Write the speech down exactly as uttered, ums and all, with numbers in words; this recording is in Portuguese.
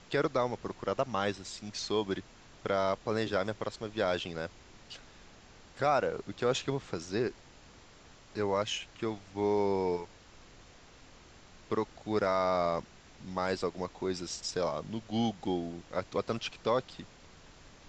quero dar uma procurada a mais, assim, sobre, pra planejar minha próxima viagem, né? Cara, o que eu acho que eu vou fazer, eu acho que eu vou procurar mais alguma coisa, sei lá, no Google, at- até no TikTok,